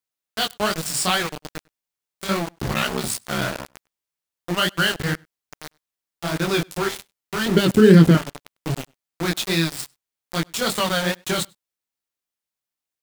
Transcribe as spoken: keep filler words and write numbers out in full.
that's part of the societal. So when I was, uh, when my grandparents, uh, they lived three, three, about three and a half hours, which is like just on that, just